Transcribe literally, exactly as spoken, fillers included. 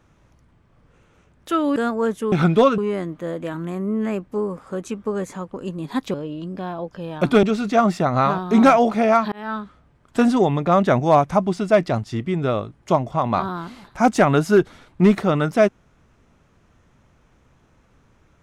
住跟未住很多住院的两年内不合计不可以超过一年，他久而已应该 OK 啊、欸。对，就是这样想啊，啊应该 OK 啊。啊但是我们刚刚讲过啊，他不是在讲疾病的状况嘛，啊、他讲的是你可能在。